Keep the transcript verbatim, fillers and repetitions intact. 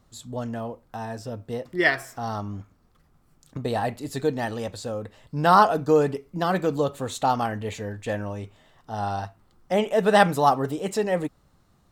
OneNote as a bit. Yes. Um, but yeah, it's a good Natalie episode. Not a good, not a good look for Stottmeyer and Disher generally. Uh, and but that happens a lot. Where the it's in every